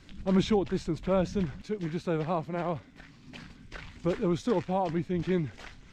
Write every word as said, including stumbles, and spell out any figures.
I'm a short distance person. It took me just over half an hour, but there was still a part of me thinking,